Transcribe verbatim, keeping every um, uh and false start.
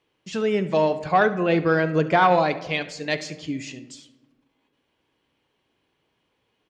usually involved hard labor and Laoghaire camps and executions.